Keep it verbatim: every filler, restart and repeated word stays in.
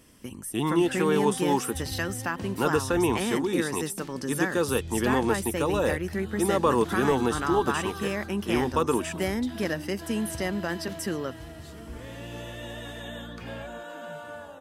И нечего его слушать. Надо самим все выяснить и доказать невиновность Николая и, наоборот, виновность лодочника и его подручных.